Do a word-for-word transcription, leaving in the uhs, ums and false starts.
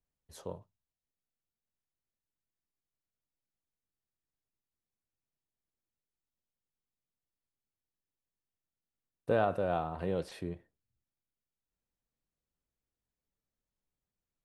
没错。对啊，对啊，很有趣。